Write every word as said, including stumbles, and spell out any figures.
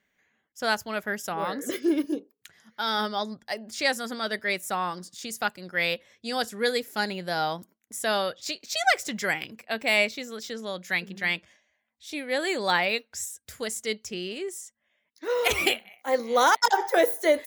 So that's one of her songs. um, I'll, she has some other great songs. She's fucking great. You know what's really funny though? So she she likes to drink. Okay, she's she's a little dranky drank. She really likes Twisted Teas. I love Twisted